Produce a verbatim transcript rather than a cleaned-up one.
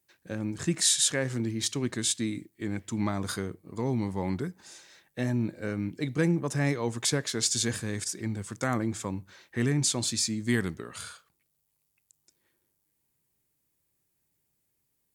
Een Grieks schrijvende historicus die in het toenmalige Rome woonde. En um, ik breng wat hij over Xerxes te zeggen heeft in de vertaling van Helene Sanssouci Weerdenburg.